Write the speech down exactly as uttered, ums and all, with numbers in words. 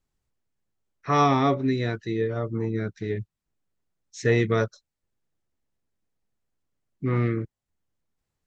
हाँ, अब नहीं आती है, अब नहीं आती है। सही बात। हम्म।